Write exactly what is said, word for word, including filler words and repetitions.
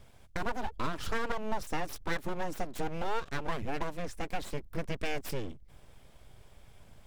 আমাদের অসামান্য সেলস পারফরম্যান্সের জন্য আমরা হেড অফিস থেকে স্বীকৃতি পেয়েছি।